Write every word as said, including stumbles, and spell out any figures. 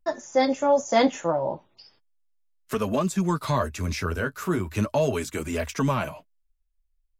Central Central. For the ones who work hard to ensure their crew can always go the extra mile.